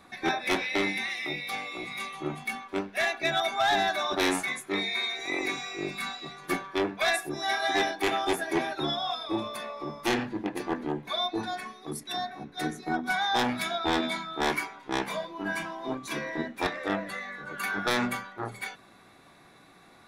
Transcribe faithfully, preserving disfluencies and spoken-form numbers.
de que no puedo desistir, pues muy adentro se quedó como una luz que nunca se apaga, como una noche eterna.